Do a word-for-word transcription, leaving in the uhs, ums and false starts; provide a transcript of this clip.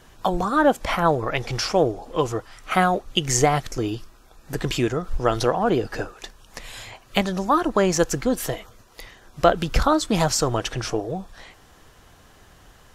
a lot of power and control over how exactly the computer runs our audio code. And in a lot of ways that's a good thing. But because we have so much control,